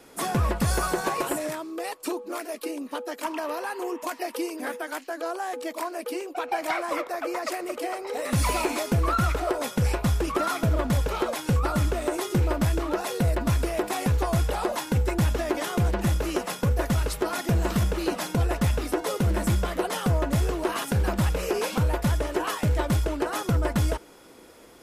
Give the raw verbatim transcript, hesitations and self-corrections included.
Thuk not a king, Pata Kandavala, Nul Pata King, Hatakatagala, Kekona King, Patagala, Hitagia, Shani King, Picaba, Moko, out there, Hijima Manuel, Mageka, Yakoto, Eating at the Gawa, Happy, but the clutch Pagala, Happy, Malakati, Sukumana, Sipagana, Nelu, Asana, Pati, Malakadela, Kamikuna, Mamagia.